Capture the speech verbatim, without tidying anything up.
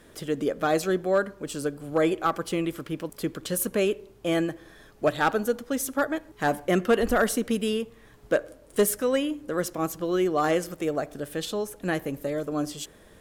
to the advisory board, which is a great opportunity for people to participate in what happens at the police department, have input into R C P D, but fiscally, the responsibility lies with the elected officials, and I think they are the ones who should